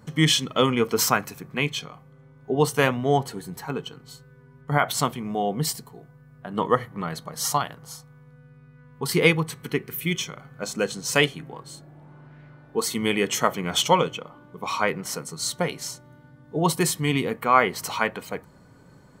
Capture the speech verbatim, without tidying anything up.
Attribution only of the scientific nature, or was there more to his intelligence? Perhaps something more mystical and not recognized by science? Was he able to predict the future, as legends say he was? Was he merely a travelling astrologer with a heightened sense of space? Or was this merely a guise to hide the fact